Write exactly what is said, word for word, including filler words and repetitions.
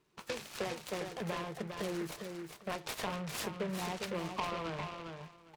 Like the around the place, like some supernatural horror.